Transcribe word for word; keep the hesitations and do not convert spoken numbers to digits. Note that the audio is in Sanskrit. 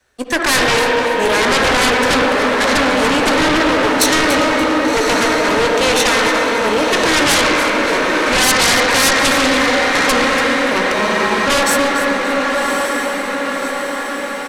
गीतकाले विरामदिनार्थम् अहं गिरिधामं गच्छामि यतः अनेकेषां पर्यटकानां यात्रार्थम् अहं